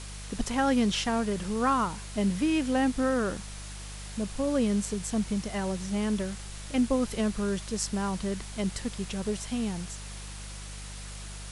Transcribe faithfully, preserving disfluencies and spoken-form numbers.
The battalion shouted, "Hurrah!" and "Vive l'Empereur!" Napoleon said something to Alexander, and both emperors dismounted and took each other's hands.